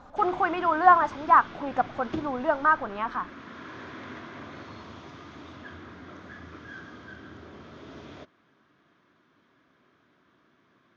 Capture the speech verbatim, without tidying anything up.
คุณคุยไม่รู้เรื่องนะฉันอยากคุยกับคนที่รู้เรื่องมากกว่านี้ค่ะ